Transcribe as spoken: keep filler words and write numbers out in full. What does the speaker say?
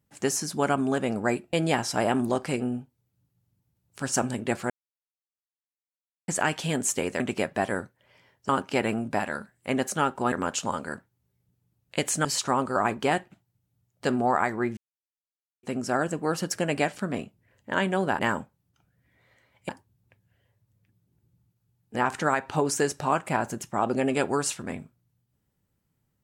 This is what I'm living, right? And yes, I am looking for something different because I can't stay there to get better. It's not getting better, and it's not going much longer. It's not the stronger I get, the more I review things are, the worse it's going to get for me. And I know that now. After I post this podcast, it's probably going to get worse for me.